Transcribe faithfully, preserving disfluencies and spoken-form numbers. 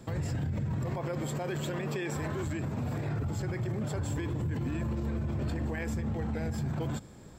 O papel do Estado é justamente esse, é induzir. Eu estou sendo aqui muito satisfeito com o P I B, a gente reconhece a importância de todos